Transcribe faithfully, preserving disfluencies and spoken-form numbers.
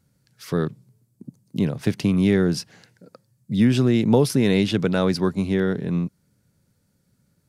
for, you know, fifteen years, usually, mostly in Asia, but now he's working here in